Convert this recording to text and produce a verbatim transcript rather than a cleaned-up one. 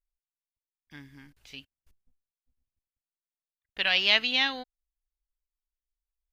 Ujú, sí. Pero ahí había un...